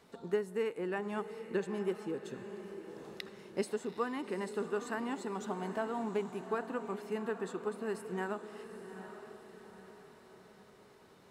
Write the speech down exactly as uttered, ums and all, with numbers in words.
desde el año dos mil dieciocho. Esto supone que en estos dos años hemos aumentado un veinticuatro por ciento el presupuesto destinado